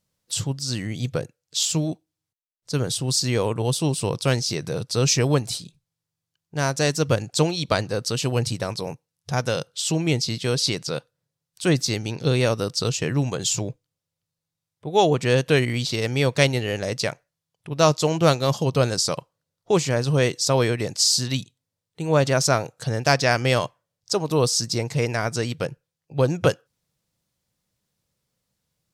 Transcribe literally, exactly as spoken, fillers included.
出自于一本书，这本书是由罗素所撰写的哲学问题。那在这本中译版的哲学问题当中，它的书面其实就写着最简明扼要的哲学入门书。不过我觉得对于一些没有概念的人来讲，读到中段跟后段的时候，或许还是会稍微有点吃力。另外加上可能大家没有这么多的时间可以拿着一本文本。